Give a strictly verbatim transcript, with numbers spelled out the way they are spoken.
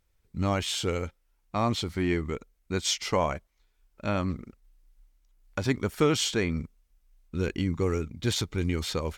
nice uh, answer for you, but let's try. Um, I think the first thing that you've got to discipline yourself